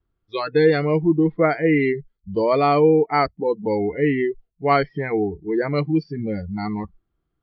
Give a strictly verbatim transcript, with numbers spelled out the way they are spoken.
zɔ ɖe yameŋuɖoƒea eye dɔwɔlawo akpɔ gbɔwò eye woafia wò wò yameŋu si me nànɔ